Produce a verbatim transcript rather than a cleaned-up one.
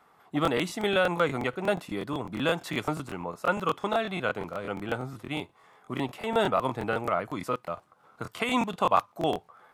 이번 에이씨 밀란과의 경기가 끝난 뒤에도 밀란 측의 선수들, 뭐 산드로 토날리라든가 이런 밀란 선수들이 우리는 케인만을 막으면 된다는 걸 알고 있었다. 그래서 케인부터 막고